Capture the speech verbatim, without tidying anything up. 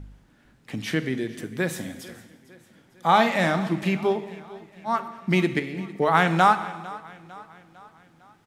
contributed to this answer. I am who people want me to be, or I am not